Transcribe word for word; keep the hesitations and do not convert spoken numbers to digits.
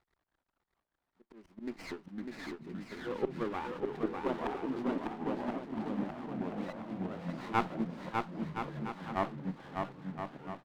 Mixture, mixture, mixture, overlap, overlap, overlap, up, up, up, up, up, up, up, up.